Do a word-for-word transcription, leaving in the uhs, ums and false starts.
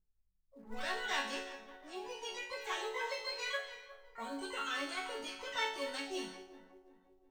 ঘোরার কাজে ইন্ডিকেটরটা চালু করলেন না কেন? অন্তত আয়নাটা দেখতে পারতেন নাকি?